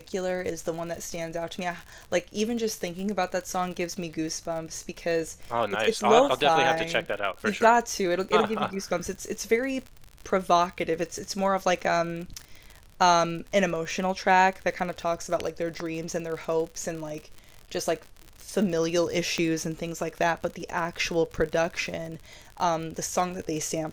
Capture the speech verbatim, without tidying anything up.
particular is the one that stands out to me. I, like, even just thinking about that song gives me goosebumps because oh, nice. it's, it's I'll, I'll definitely have to check that out for You've sure. You've got to. It'll, it'll give you goosebumps. It's it's very provocative. It's it's more of like um um an emotional track that kind of talks about like their dreams and their hopes and like just like familial issues and things like that. But the actual production, um, the song that they sampled